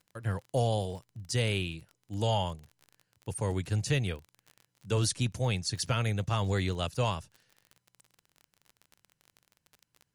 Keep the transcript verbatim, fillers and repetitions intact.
partner all day long before we continue. Those key points, expounding upon where you left off.